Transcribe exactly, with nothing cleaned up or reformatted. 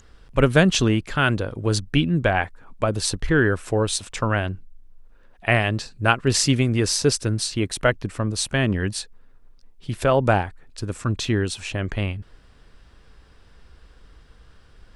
But eventually Khanda was beaten back by the superior force of Turenne, and, not receiving the assistance he expected from the Spaniards, he fell back to the frontiers of Champagne.